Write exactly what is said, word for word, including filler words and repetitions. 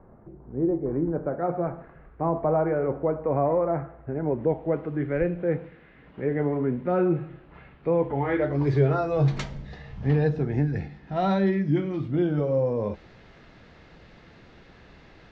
Mire qué linda esta casa. Vamos para el área de los cuartos ahora. Tenemos dos cuartos diferentes. Mire qué monumental. Todo con aire acondicionado. Mire esto, mi gente. ¡Ay, Dios mío!